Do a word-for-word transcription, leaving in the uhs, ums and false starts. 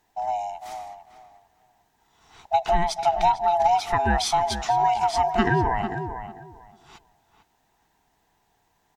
Please do not release from your seats. Troy is in peril.